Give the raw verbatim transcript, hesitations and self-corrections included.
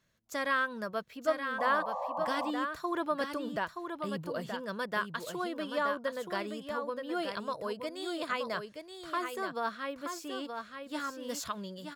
ꯆꯔꯥꯡꯅꯕ ꯐꯤꯚꯝꯗ ꯒꯥꯔꯤ ꯊꯧꯔꯕ ꯃꯇꯨꯡꯗ ꯑꯩꯕꯨ ꯑꯍꯤꯡ ꯑꯃꯗ ꯑꯁꯣꯏꯕ ꯌꯥꯎꯗꯅ ꯒꯥꯔꯤ ꯊꯧꯕ ꯃꯤꯑꯣꯏ ꯑꯃ ꯑꯣꯏꯒꯅꯤ ꯍꯥꯏꯅ ꯊꯥꯖꯕ ꯍꯥꯏꯕꯁꯤ ꯌꯥꯝꯅ ꯁꯥꯎꯅꯤꯡꯢ ꯫